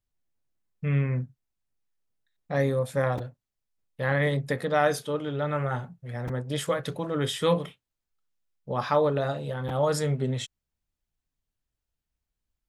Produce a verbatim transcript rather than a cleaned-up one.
امم. ايوه فعلا. يعني انت كده عايز تقول لي ان انا ما يعني ما اديش وقت كله للشغل، واحاول أ- يعني اوازن بين الش-